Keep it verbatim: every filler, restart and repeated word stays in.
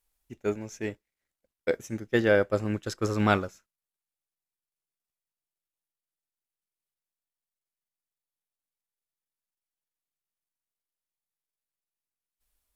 Quizás, no sé. eh, Siento que allá pasan muchas cosas malas.